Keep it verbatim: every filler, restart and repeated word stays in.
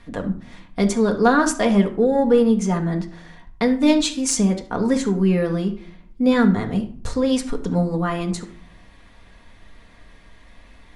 them, until at last they had all been examined, and then she said, a little wearily, "Now, Mammy, please put them all away into